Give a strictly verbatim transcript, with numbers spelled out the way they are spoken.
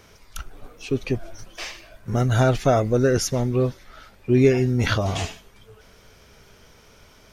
شد که من حرف اول اسمم رو روی این می خواهم.